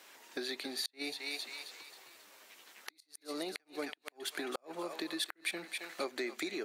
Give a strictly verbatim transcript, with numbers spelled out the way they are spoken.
As you can see, this is the link I'm going to post below of the description of the video.